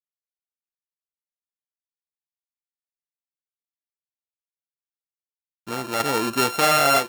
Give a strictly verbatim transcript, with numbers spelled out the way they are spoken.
Sí, claro, y que esa